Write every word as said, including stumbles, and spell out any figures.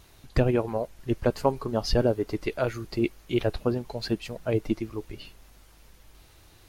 Ultérieurement, les plates-formes commerciales avaient été ajoutées et la troisième conception a été développée.